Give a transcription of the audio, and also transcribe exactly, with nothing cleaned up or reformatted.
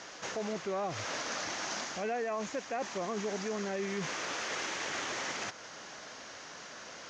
promontoire. Voilà, il y a en cette étape, hein, aujourd'hui on a eu